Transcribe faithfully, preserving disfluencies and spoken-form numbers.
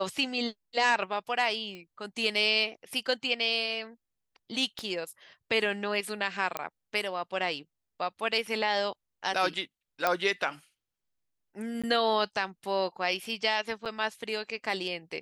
o similar, va por ahí. Contiene, sí contiene líquidos, pero no es una jarra, pero va por ahí. Va por ese lado La así. olle- la olleta. No, tampoco. Ahí sí ya se fue más frío que caliente.